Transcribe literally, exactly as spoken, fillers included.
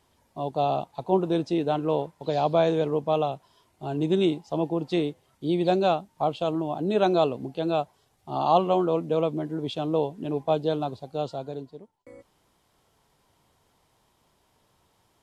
ఒక అకౌంట్ తెరిచి దాంట్లో ఒక యాభై ఐదు వేల రూపాయల నిధిని సమకూర్చి ఈ విధంగా పాఠశాలను అన్ని రంగాల్లో ముఖ్యంగా ఆల్రౌండ్ డెవలప్మెంట్ విషయంలో నేను ఉపాధ్యాయులు నాకు చక్కగా సహకరించారు.